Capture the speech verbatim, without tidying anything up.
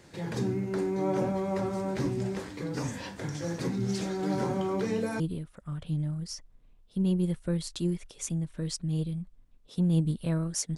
For aught he knows, he may be the first youth kissing the first maiden. He may be Eros himself.